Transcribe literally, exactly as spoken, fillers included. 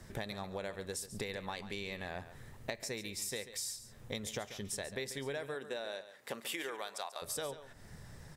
depending on whatever this data might be in a x eighty-six instruction set. Basically whatever the computer runs off of. So